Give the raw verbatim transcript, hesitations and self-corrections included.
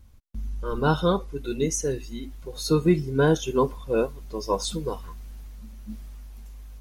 Un marin peut donner sa vie pour sauver l'image de l'empereur dans un sous-marin.